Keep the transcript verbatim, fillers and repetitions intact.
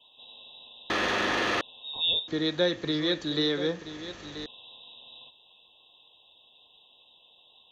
Передай привет Леве.